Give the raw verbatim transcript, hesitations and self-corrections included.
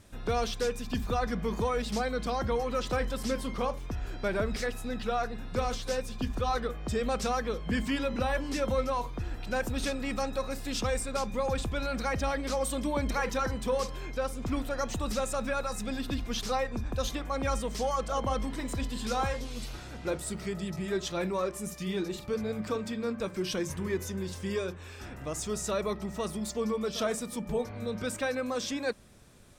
Da stellt sich die Frage, bereue ich meine Tage oder steigt es mir zu Kopf? Bei deinem krächzenden Klagen, da stellt sich die Frage, Thema Tage, wie viele bleiben dir wohl noch? Knallst mich in die Wand, doch ist die Scheiße da, Bro. Ich bin in drei Tagen raus und du in drei Tagen tot. Das ist ein Flugzeugabsturz, besser wäre, das will ich nicht bestreiten. Das steht man ja sofort, aber du klingst richtig leidend. Bleibst du kredibil, schrei nur als ein Stil. Ich bin inkontinent, dafür scheißt du jetzt ziemlich viel. Was für Cyborg, du versuchst wohl nur mit Scheiße zu punkten und bist keine Maschine.